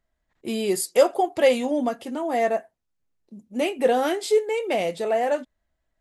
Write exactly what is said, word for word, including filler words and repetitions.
Isso. Eu comprei uma que não era nem grande nem média, ela era